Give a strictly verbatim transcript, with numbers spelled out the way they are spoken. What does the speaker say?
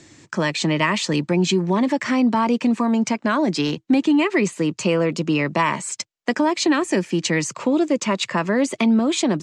Collection at Ashley brings you one-of-a-kind body-conforming technology, making every sleep tailored to be your best. The collection also features cool-to-the-touch covers and motion